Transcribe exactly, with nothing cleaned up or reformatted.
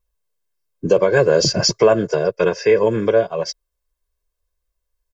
De vegades es planta per a fer ombra a les